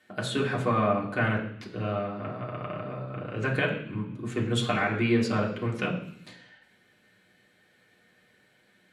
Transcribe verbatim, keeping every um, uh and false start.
السلحفاة كانت ذكر، في النسخة العربية صارت أنثى.